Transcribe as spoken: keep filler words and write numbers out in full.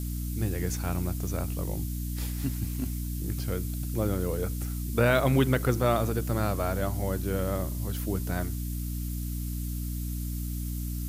négy egész három lett az átlagom. Úgyhogy nagyon jól jött. De amúgy meg közben az egyetem elvárja, hogy, hogy full time